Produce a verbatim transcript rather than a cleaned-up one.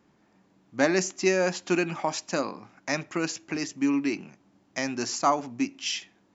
Balestier Student Hostel Empress Place Building and The South Beach